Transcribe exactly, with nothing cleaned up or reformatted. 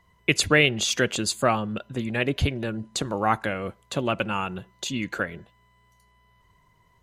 Its range stretches from the United Kingdom to Morocco to Lebanon to Ukraine.